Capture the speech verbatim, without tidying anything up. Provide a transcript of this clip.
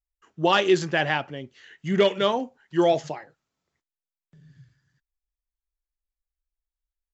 Why isn't that happening? You don't know. You're all fired.